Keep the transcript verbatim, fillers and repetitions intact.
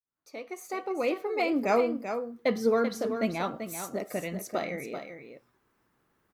Take a step Take away a step from away it and go, go. Absorb, Absorb something, something else, else that could inspire, that could inspire you. you.